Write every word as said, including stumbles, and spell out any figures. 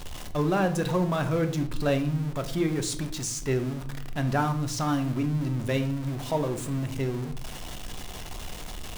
O lads, at home I heard you plain, but here your speech is still, and down the sighing wind in vain you hollo from the hill.